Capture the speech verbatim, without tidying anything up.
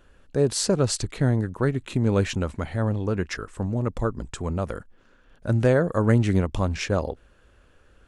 They had set us to carrying a great accumulation of Maharan literature from one apartment to another, and there arranging it upon shelves.